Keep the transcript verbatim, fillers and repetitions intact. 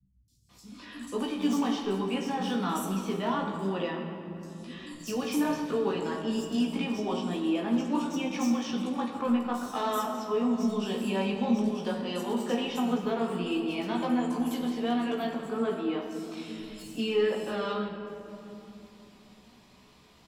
Вы будете думать, что его бедная жена вне себя от горя и очень расстроена, и и тревожно ей. Она не может ни о чем больше думать, кроме как о своем муже и о его нуждах, и о его скорейшем выздоровлении. Она там на крутит у себя, наверное, это в голове. И, эм